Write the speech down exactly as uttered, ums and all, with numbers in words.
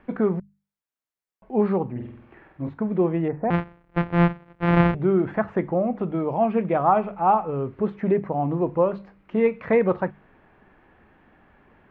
ce que vous aujourd'hui. Donc ce que vous devriez faire, c'est de faire ses comptes, de ranger le garage à euh, postuler pour un nouveau poste qui est créer votre activité.